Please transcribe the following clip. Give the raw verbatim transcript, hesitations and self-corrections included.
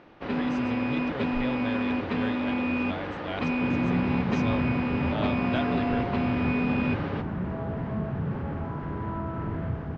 preseason. He threw a Hail Mary at the very end of the Giants' last preseason game. So um, that really hurt.